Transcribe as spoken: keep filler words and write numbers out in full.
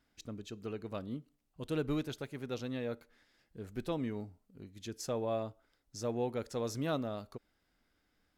tam być oddelegowani. O tyle były też takie wydarzenia jak w Bytomiu, gdzie cała załoga, cała zmiana